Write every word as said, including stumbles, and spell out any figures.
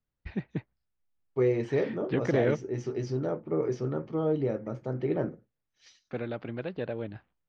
Puede ser, ¿no? Yo O sea, creo, es, es, es una, pro- es una probabilidad bastante grande. pero la primera ya era buena.